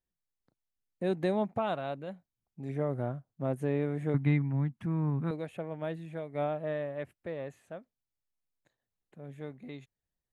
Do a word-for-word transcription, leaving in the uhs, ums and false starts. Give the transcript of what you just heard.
Eu dei uma parada de jogar, mas aí eu joguei muito. Eu gostava mais de jogar é, F P S, sabe? Então eu joguei.